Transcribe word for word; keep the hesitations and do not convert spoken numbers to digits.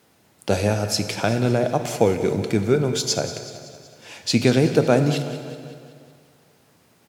Daher hat sie keinerlei Abfolge und Gewöhnungszeit. Sie gerät dabei nicht